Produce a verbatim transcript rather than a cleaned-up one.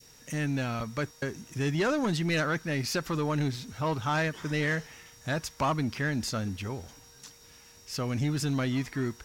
And uh, but uh, the, the other ones you may not recognize, except for the one who's held high up in the air. That's Bob and Karen's son, Joel. So when he was in my youth group,